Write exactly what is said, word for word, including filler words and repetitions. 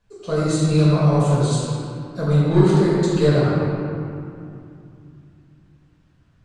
placed near my office, and we moved in together.